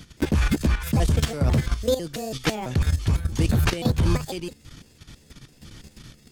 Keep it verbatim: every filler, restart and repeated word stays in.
That's the girl, real good girl. Big thing, my idiot.